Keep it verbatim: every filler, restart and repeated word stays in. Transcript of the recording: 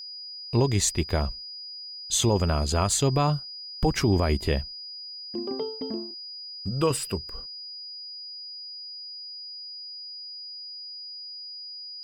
Logistika. Slovná zásoba. Počúvajte. Dostup.